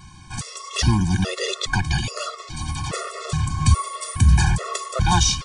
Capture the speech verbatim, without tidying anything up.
छोड़ वरना इधर ही काट डालेगा।